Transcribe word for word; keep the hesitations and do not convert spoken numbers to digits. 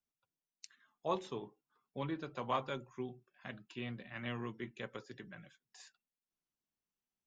Also, only the Tabata group had gained anaerobic capacity benefits.